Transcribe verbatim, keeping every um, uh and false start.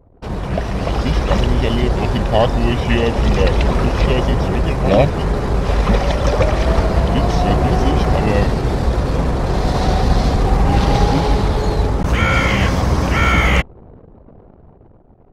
Also wir sind jetzt auf dem Park, wo ich hier von der Flugstraße zurückgekommen ja. bin. Jetzt zwar die Sicht, aber